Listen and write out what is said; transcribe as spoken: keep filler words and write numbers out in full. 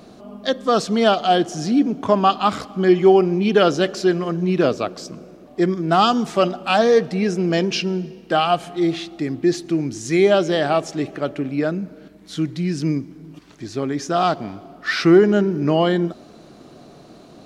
Etwas mehr als sieben Komma acht Millionen Niedersächsinnen und Niedersachsen. Im Namen von all diesen Menschen darf ich dem Bistum sehr, sehr herzlich gratulieren zu diesem, wie soll ich sagen, schönen neuen